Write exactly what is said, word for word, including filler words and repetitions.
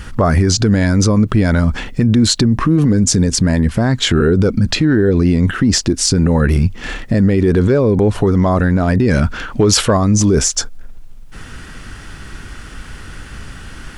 by his demands on the piano induced improvements in its manufacture that materially increased its sonority and made it available for the modern idea, was Franz Liszt.